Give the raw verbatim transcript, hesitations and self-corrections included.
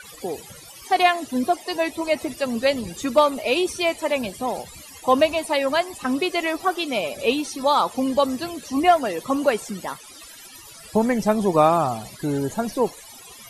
차량 분석 등을 통해 특정된 주범 A씨의 차량에서 범행에 사용한 장비들을 확인해 A씨와 공범 등 두 명을 검거했습니다. 범행 장소가 그 산속